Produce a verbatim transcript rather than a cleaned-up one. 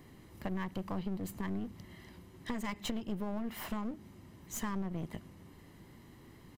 Carnatic or Hindustani, has actually evolved from Samaveda.